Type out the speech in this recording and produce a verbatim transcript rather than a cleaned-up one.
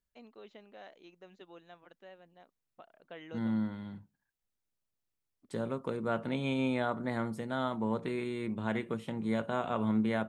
इन question का एकदम से बोलना पड़ता है, वरना प- कर लो तुम। हम्म। चलो कोई बात नहीं, आपने हमसे ना बहुत ही भारी क्वेश्चन किया था, अब हम भी